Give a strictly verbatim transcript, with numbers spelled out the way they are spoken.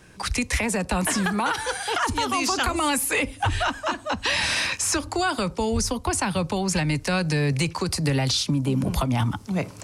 Écoutez très attentivement. Il y a des On va chances. commencer. Sur quoi repose, sur quoi ça repose la méthode d'écoute de l'alchimie des mots, premièrement? Oui.